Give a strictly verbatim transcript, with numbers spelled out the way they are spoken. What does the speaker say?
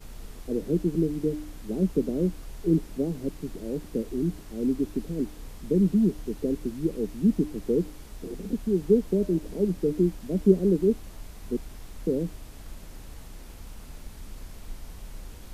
Aber heute sind wir wieder live dabei und zwar hat sich auch bei uns einiges getan. Wenn du das Ganze hier auf YouTube verfolgst, dann kannst du dir sofort ins Auge stechen, was hier anders ist.